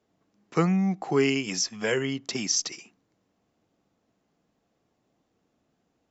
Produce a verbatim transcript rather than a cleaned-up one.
Png kueh is very tasty.